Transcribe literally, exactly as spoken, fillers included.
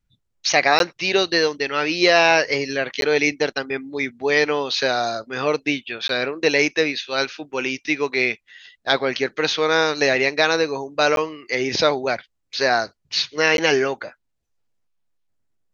Sacaban tiros de donde no había, el arquero del Inter también muy bueno, o sea, mejor dicho, o sea, era un deleite visual futbolístico que a cualquier persona le darían ganas de coger un balón e irse a jugar. O sea, es una vaina loca.